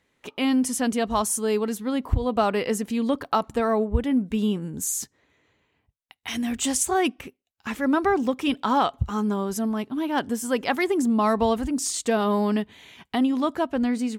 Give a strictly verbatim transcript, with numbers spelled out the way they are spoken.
into Sentinel Apostolae, what is really cool about it is if you look up, there are wooden beams. And they're just like, I remember looking up on those. And I'm like, oh my God, this is like, everything's marble, everything's stone. And you look up and there's these